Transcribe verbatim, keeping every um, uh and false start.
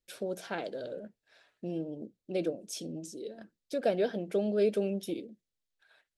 出彩的，嗯，那种情节，就感觉很中规中矩。